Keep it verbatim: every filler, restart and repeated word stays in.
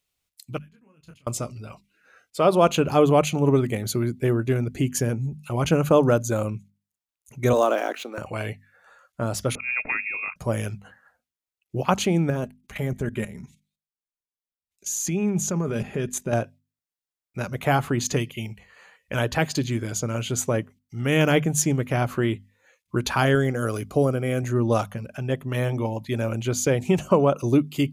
But I did want to touch on something though. So I was watching, I was watching a little bit of the game. So we, they were doing the peeks in. I watch N F L Red Zone, get a lot of action that way, uh, especially where you're playing. Watching that Panther game, seeing some of the hits that that McCaffrey's taking, and I texted you this, and I was just like, man, I can see McCaffrey retiring early, pulling an Andrew Luck and a Nick Mangold, you know, and just saying, you know what, Luke Kuechly